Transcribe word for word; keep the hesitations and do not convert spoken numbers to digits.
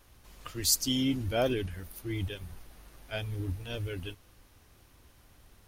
Christine valued her freedom and would never deny